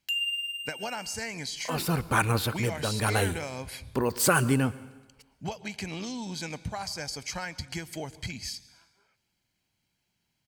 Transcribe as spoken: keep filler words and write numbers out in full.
असर पार्न सक्ने दंगालाई प्रोत्साहन दिन what we can lose in the process of trying to give forth peace.